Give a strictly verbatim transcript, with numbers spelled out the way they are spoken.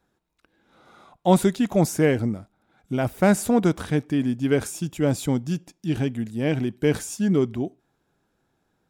En ce qui concerne la façon de traiter les diverses situations dites irrégulières, les persinodaux